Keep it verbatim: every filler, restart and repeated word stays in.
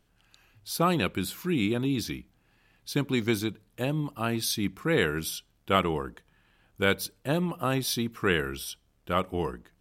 Sign up is free and easy. Simply visit M I C prayers dot org. That's M I C prayers dot org.